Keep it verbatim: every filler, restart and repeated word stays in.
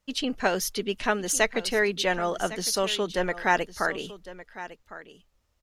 teaching post to become the Secretary General of the Social Democratic Party.